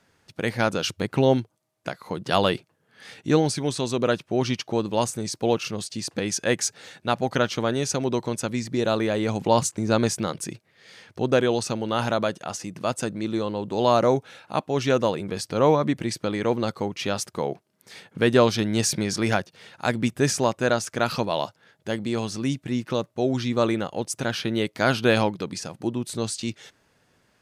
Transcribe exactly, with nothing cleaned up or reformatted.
prechádzaš peklom, tak choď ďalej. Elon si musel zobrať pôžičku od vlastnej spoločnosti SpaceX. Na pokračovanie sa mu dokonca vyzbierali aj jeho vlastní zamestnanci. Podarilo sa mu nahrabať asi dvadsať miliónov dolárov a požiadal investorov, aby prispeli rovnakou čiastkou. Vedel, že nesmie zlyhať. Ak by Tesla teraz krachovala, tak by jeho zlý príklad používali na odstrašenie každého, kto by sa v budúcnosti